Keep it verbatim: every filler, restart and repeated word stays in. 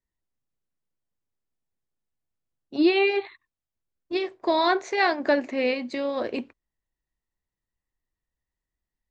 ये ये कौन से अंकल थे जो इत,